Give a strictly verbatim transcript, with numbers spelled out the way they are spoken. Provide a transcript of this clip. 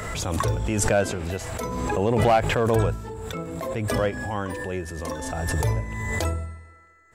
or something. But these guys are just a little black turtle with big bright orange blazes on the sides of the head.